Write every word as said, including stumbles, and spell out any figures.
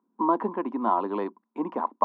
നഖം കടിക്കുന്ന ആളുകളെ എനിക്ക് അപ്പ